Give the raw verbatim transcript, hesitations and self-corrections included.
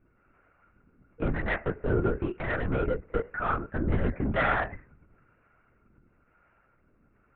In an episode of the animated sitcom American Dad.